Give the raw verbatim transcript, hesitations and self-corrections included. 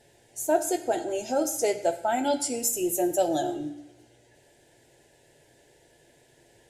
subsequently hosted the final two seasons alone.